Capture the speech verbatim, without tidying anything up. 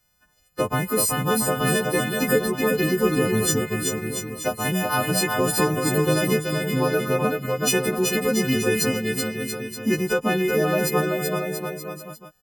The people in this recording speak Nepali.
तपाईको सम्बन्धलाई व्यक्तिगत रूपमा लिएको लिनुहुन्छ। तपाईँ आवश्यक वस्तुहरूको लागि मद्दत गर्न क्षतिपूर्ति पनि दिँदैछ। यदि तपाईँ यसलाई